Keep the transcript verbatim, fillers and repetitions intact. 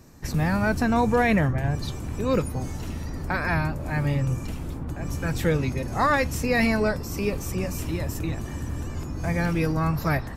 Man, that's a no-brainer, man. It's beautiful. Uh-uh, I mean, that's that's really good. All right, see ya, handler. See ya, see ya, see ya, see ya. It's not gonna be a long flight.